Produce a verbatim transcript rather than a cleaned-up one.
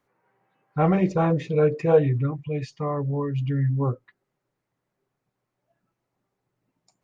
How many times should I tell you don't play Star Wars during work?